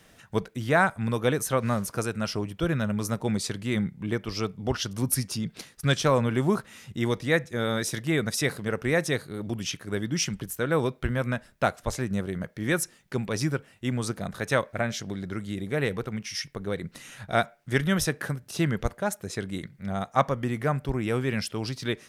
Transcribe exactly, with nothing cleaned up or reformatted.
Вот я много лет, сразу надо сказать нашей аудитории, наверное, мы знакомы с Сергеем лет уже больше двадцати, с начала нулевых, и вот я э, Сергею на всех мероприятиях, будучи когда ведущим, представлял вот примерно так в последнее время: певец, композитор и музыкант, хотя раньше были другие регалии, об этом мы чуть-чуть поговорим. А, вернемся к теме подкаста, Сергей, а, а по берегам Туры. Я уверен, что у жителей